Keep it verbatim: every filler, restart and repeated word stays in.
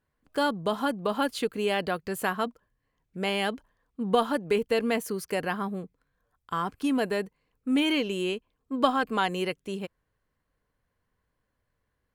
का बहुत बहुत शुक्रिया, डॉक्टर साहब। मैं अब बहुत बेहतर महसूस कर रहा हूँ। आपकी मदद मेरे लिए बहुत मायने रखती है।